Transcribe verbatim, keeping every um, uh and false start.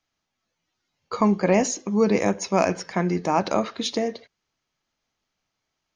Kongress wurde er zwar als Kandidat aufgestellt.